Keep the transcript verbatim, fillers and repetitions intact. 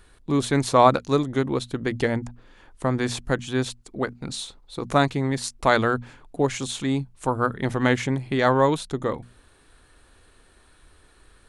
Lucien saw that little good was to be gained from this prejudiced witness, so thanking Miss Tyler cautiously for her information, he arose to go.